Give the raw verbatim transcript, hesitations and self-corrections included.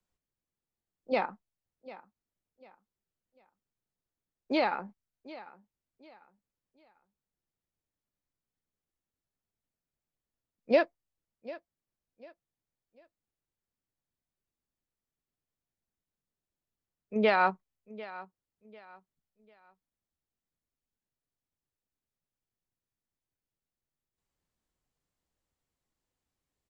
Yeah. Yeah. Yeah. Yeah. Yeah. Yeah. Yeah. Yeah. Yep. Yep. Yep. Yep. Yeah. Yeah. Yeah. Yeah.